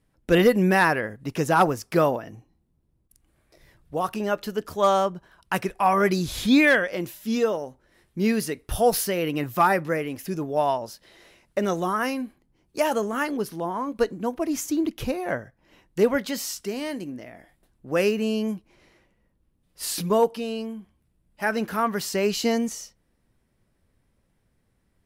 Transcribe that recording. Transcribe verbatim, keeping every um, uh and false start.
But it didn't matter because I was going. Walking up to the club, I could already hear and feel music pulsating and vibrating through the walls. And the line, yeah, the line was long, but nobody seemed to care. They were just standing there, waiting, smoking, having conversations.